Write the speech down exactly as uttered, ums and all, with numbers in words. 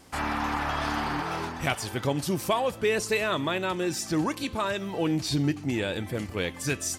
Herzlich willkommen zu VfB S D R. Mein Name ist Ricky Palm und mit mir im Fanprojekt sitzt